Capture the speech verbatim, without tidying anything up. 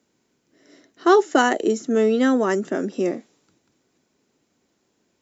How Far IS Marina one from here?